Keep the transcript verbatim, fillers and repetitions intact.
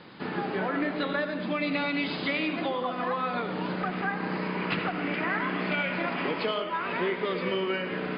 Ordinance eleven twenty-nine is shameful on Oahu. Watch out, vehicles moving.